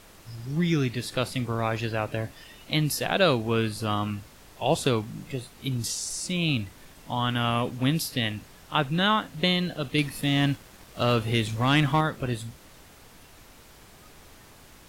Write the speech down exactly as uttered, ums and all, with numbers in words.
really disgusting barrages out there. And Sato was um, also just insane on uh, Winston. I've not been a big fan of his Reinhardt, but his